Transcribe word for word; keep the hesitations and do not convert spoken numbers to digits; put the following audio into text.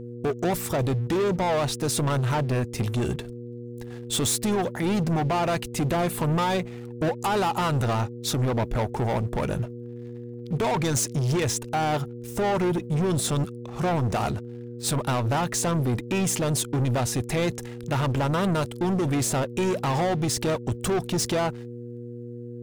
och offra det dyrbaraste som han hade till Gud. Så stor Eid Mubarak till dig från mig och alla andra som jobbar på Koranpodden. Dagens gäst är Thorir Jonsson Hrondal som är verksam vid Islands universitet där han bland annat undervisar i arabiska och turkiska